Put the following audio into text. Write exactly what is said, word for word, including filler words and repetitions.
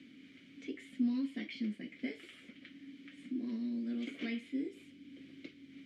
Take small sections like this, small little slices,